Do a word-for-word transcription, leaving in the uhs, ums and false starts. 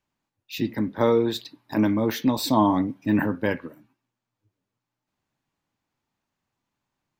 She composed an emotional song in her bedroom.